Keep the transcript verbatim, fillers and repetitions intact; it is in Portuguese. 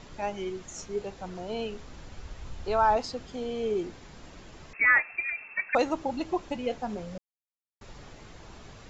Carreira Cira também. Eu acho que coisa o público cria também, né?